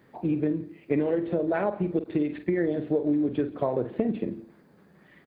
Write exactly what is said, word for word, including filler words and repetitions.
even in order to allow people to experience what we would just call ascension.